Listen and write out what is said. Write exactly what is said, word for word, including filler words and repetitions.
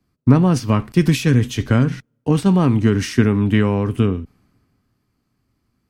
Namaz vakti dışarı çıkar, o zaman görüşürüm diyordu.